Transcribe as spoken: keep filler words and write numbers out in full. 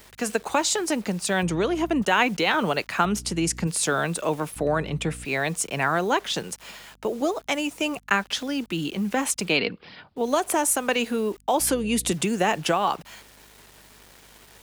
because the questions and concerns really haven't died down when it comes to these concerns over foreign interference in our elections. But will anything actually be investigated? Well, let's ask somebody who also used to do that job.